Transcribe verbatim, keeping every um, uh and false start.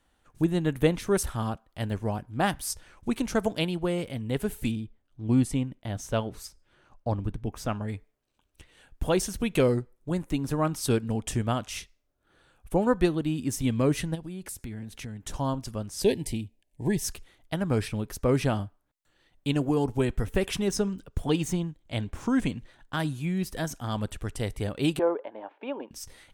With an adventurous heart and the right maps, we can travel anywhere and never fear losing ourselves. On with the book summary. Places we go when things are uncertain or too much. Vulnerability is the emotion that we experience during times of uncertainty, risk, and emotional exposure. In a world where perfectionism, pleasing, and proving are used as armor to protect our ego and our feelings,